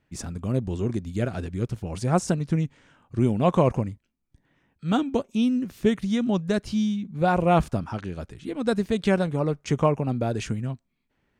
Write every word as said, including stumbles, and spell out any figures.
نویسندگان بزرگ دیگر ادبیات فارسی هستن، میتونی روی اونا کار کنی. من با این فکر یه مدتی ور رفتم، حقیقتش یه مدتی فکر کردم که حالا چه کار کنم بعدش و اینا.